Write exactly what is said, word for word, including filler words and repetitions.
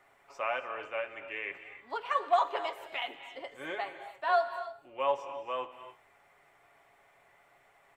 Side, or is that in the game? Look how welcome is spent. Spent. Spelt. Well, well.